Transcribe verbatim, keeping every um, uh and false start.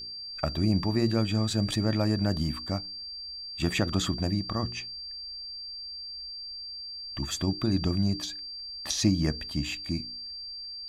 A tu jim pověděl, že ho sem přivedla jedna dívka, že však dosud neví proč. Tu vstoupili dovnitř tři jeptišky